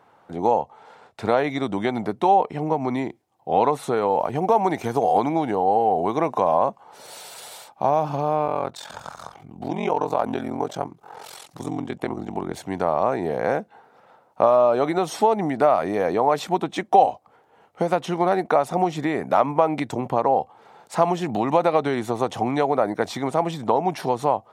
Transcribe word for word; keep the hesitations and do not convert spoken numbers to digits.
가지고 드라이기로 녹였는데 또 현관문이 얼었어요. 아, 현관문이 계속 어는군요. 왜 그럴까? 아하, 참 문이 얼어서 안 열리는 건 참 무슨 문제 때문에 그런지 모르겠습니다. 예. 아, 여기는 수원입니다. 예, 영하 십오 도 찍고 회사 출근하니까 사무실이 난방기 동파로 사무실 물바다가 되어 있어서 정리하고 나니까 지금 사무실이 너무 추워서